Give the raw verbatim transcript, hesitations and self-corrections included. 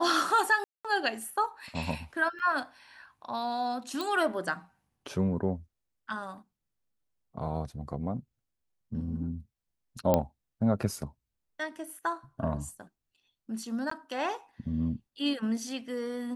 상관가 있어? 어, 그러면 어 중으로 해보자. 중으로. 어. 아, 잠깐만. 음. 음, 어, 생각했어. 생각했어? 어, 알았어. 그럼 질문할게. 음, 이 음식은